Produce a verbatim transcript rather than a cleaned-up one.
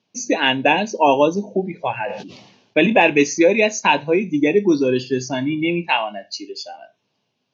لیست اندرز آغاز خوبی خواهد بود، ولی بر بسیاری از سدهای دیگر گزارش رسانی نمیتواند چیره شود.